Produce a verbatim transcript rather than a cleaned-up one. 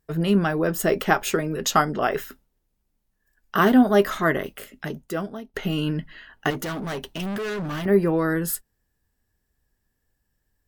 I've named my website Capturing the Charmed Life. I don't like heartache. I don't like pain. I don't like anger, mine or yours.